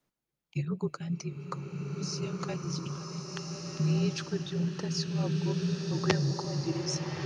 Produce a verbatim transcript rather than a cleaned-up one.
Ibihugu kandi bivuga ko Uburusiya bwagize uruhare mu iyicwa ry'umutasi wabwo waguye mu Bwongereza